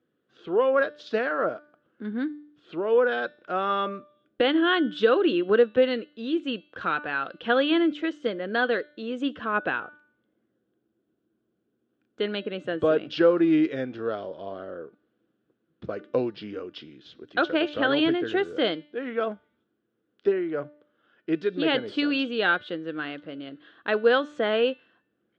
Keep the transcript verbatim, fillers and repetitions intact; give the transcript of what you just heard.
Throw it at Sarah. Mm-hmm. Throw it at... um. Benha, Jody would have been an easy cop-out. Kellyanne and Tristan, another easy cop-out. Didn't make any sense but to me. But Jody and Darrell are like O G O Gs with each okay, other. Okay, so Kellyanne and Tristan. There you go. There you go. It didn't he make any sense. He had two easy options, in my opinion. I will say,